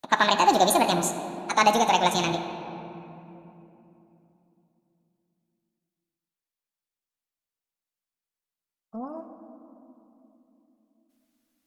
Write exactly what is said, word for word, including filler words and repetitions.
Apa pemerintah itu juga bisa berarti, Mus? Atau ada juga regulasinya nanti? Oh.